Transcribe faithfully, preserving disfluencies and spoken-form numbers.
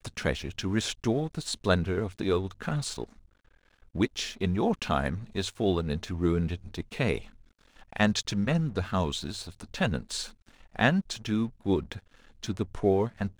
the treasure to restore the splendour of the old castle, which in your time is fallen into ruin and decay, and to mend the houses of the tenants, and to do good to the poor and